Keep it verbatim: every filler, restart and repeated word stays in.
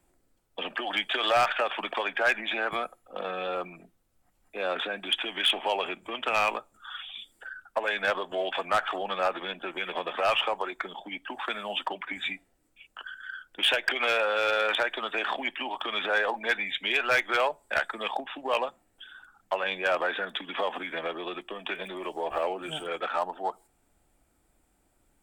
als een ploeg die te laag staat voor de kwaliteit die ze hebben. Uh, ja, zijn dus te wisselvallig in punten halen. Alleen hebben we bijvoorbeeld van N A C gewonnen na de winter winnen van de Graafschap, waar ik een goede ploeg vind in onze competitie. Dus zij kunnen, uh, zij kunnen tegen goede ploegen kunnen zij ook net iets meer, lijkt wel. Ja, kunnen goed voetballen. Alleen ja, wij zijn natuurlijk de favoriet en wij willen de punten in de Euroborg houden, dus ja. uh, daar gaan we voor.